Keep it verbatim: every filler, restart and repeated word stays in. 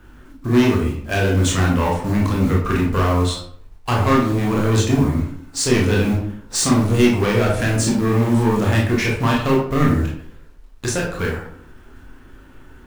Really, added Miss Randolph, wrinkling her pretty brows. I hardly knew what I was doing, save that in some vague way I fancied the removal of the handkerchief might help Bernard. Is that clear?